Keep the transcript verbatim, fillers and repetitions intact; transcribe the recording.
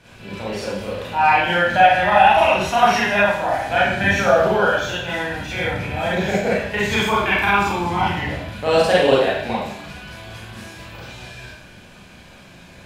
twenty-seven foot. Uh, you're exactly right. I thought it was Starship Enterprise. I can picture Uhura sitting there in the chair, you know? It's, it's just what that console reminds you of. Well, let's take a look at it. Come on.